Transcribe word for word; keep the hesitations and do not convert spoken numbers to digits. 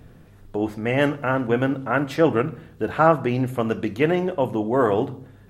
both men and women and children that have been from the beginning of the world,